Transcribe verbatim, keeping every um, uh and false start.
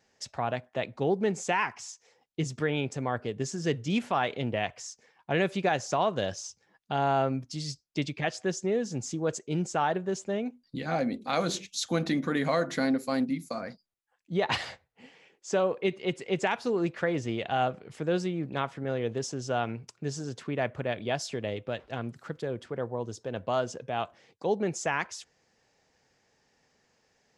product that Goldman Sachs is bringing to market. This is a DeFi index. I don't know if you guys saw this. Um, did you, did you catch this news and see what's inside of this thing? Yeah, I mean, I was squinting pretty hard trying to find DeFi. Yeah. So it, it's it's absolutely crazy. Uh, for those of you not familiar, this is um, this is a tweet I put out yesterday, but um, the crypto Twitter world has been a buzz about Goldman Sachs